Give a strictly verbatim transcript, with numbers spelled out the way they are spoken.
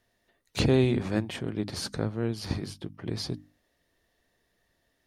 Kay eventually discovers his duplicity.